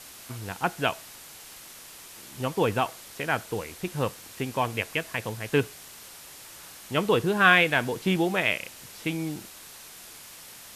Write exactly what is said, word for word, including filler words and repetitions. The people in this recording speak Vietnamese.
là Ất Dậu. Nhóm tuổi Dậu sẽ là tuổi thích hợp sinh con đẹp nhất hai không hai tư. Nhóm tuổi thứ hai là bộ chi bố mẹ sinh